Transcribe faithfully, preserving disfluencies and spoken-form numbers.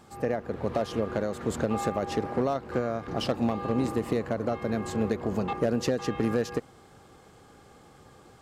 Sterea cărcotașilor care au spus că nu se va circula, că așa cum am promis de fiecare dată ne-am ținut de cuvânt. Iar în ceea ce privește